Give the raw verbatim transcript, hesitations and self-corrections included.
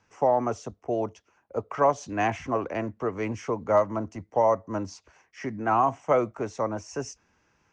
farmer support across national and provincial government departments should now focus on assisting